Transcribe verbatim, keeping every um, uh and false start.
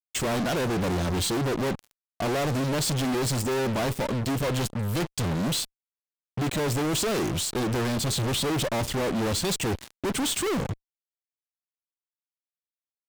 right? Not everybody, obviously, but what a lot of the messaging is, is they're by default just victims because they were slaves. Their ancestors were slaves all throughout U S history, which was true.